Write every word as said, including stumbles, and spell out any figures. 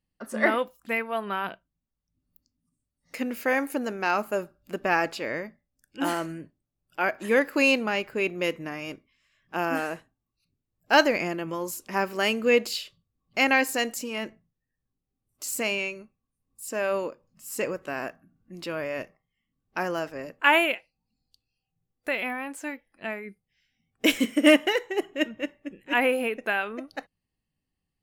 answer. Nope, they will not. Confirmed from the mouth of the Badger. Um, our, your queen, my queen, Midnight. Uh, other animals have language and are sentient, saying. So sit with that. Enjoy it. I love it. I. The Arryns are. are I hate them.